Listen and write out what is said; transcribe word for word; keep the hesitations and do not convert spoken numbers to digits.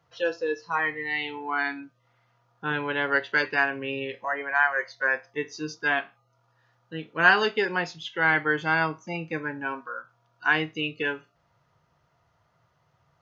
just as higher than anyone I would ever expect out of me, or even I would expect. It's just that, like, when I look at my subscribers, I don't think of a number. I think of